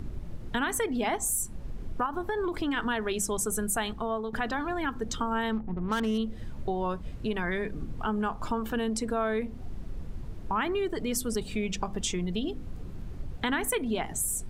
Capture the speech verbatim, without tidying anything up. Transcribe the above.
And I said yes, rather than looking at my resources and saying, oh, look, I don't really have the time or the money, or, you know, I'm not confident to go. I knew that this was a huge opportunity, and I said yes.